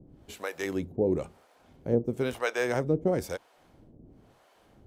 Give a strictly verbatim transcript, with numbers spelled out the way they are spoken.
My daily quota. I have to finish my day. I have no choice.